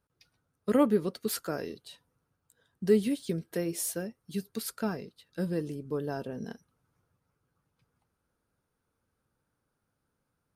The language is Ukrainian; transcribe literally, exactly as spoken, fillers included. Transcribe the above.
Робів одпускають. Дають їм те й се й одпускають, велій болярине.